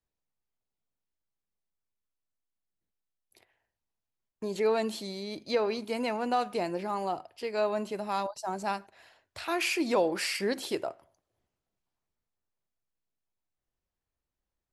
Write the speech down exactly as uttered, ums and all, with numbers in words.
你这个问题有一点点问到点子上了。这个问题的话，我想一下，它是有实体的。